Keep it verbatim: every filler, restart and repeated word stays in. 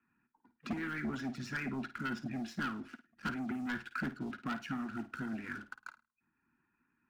Deary was a disabled person himself, having been left crippled by childhood polio.